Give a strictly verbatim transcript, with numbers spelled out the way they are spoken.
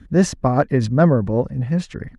This spot is memorable in history.